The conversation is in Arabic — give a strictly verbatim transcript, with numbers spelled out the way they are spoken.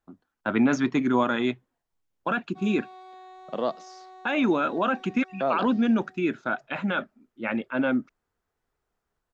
طب الناس بتجري ورا ايه؟ ورا الكتير. الرأس. ايوه ورا الكتير اللي فعلا. معروض منه كتير، فاحنا يعني انا